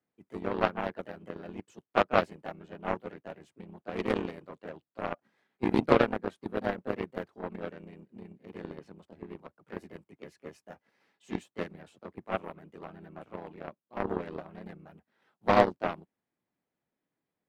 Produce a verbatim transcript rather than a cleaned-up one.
sitten jollain aikajänteellä lipsut takaisin tämmöiseen autoritarismiin, mutta edelleen toteuttaa hyvin todennäköisesti Venäjän perinteet huomioiden, niin, niin edelleen semmoista hyvin vaikka presidenttikeskeistä systeemiä, jossa toki parlamentilla on enemmän roolia, alueella on enemmän valtaa.